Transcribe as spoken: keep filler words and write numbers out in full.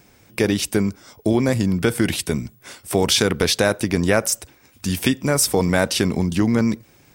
Gerichten ohnehin befürchten. Forscher bestätigen jetzt, die Fitness von Mädchen und Jungen